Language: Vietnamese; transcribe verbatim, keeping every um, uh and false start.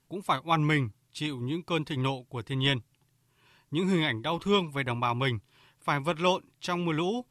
cũng phải oan mình chịu những cơn thịnh nộ của thiên nhiên. Những hình ảnh đau thương về đồng bào mình phải vật lộn trong mưa lũ